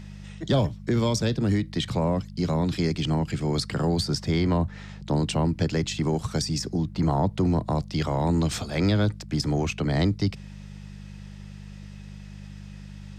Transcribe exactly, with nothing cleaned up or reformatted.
Ja, über was reden wir heute, ist klar. Iran-Krieg ist nach wie vor ein grosses Thema. Donald Trump hat letzte Woche sein Ultimatum an die Iraner verlängert, bis am Ostermontag.